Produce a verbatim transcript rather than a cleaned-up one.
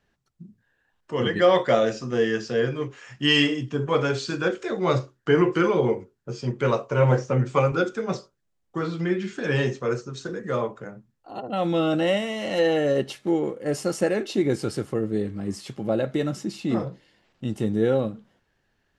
Pô, É bem- legal, cara, isso daí, isso aí eu não... E, e te- pô, deve ser, deve ter algumas, pelo, pelo, assim, pela trama que você tá me falando, deve ter umas coisas meio diferentes, parece que deve ser legal, cara. Ah, mano, é, é, tipo, essa série é antiga se você for ver, mas tipo, vale a pena assistir, Ah, entendeu?